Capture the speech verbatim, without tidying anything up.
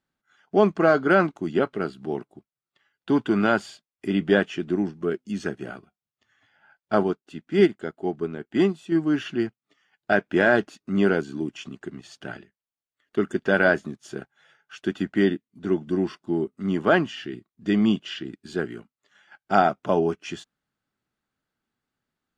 Он про огранку, я про сборку. Тут у нас ребячья дружба и завяла. А вот теперь, как оба на пенсию вышли, опять неразлучниками стали. Только та разница, что теперь друг дружку не Ваньшей да Митшей зовем, а по отчеству.